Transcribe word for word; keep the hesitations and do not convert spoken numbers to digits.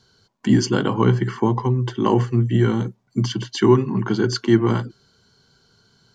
Wie es leider häufig vorkommt, laufen wir Institutionen und Gesetzgeber